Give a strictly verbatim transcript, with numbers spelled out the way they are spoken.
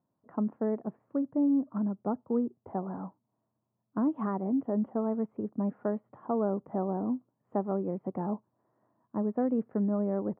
comfort of sleeping on a buckwheat pillow. I hadn't until I received my first Hullo pillow several years ago. I was already familiar with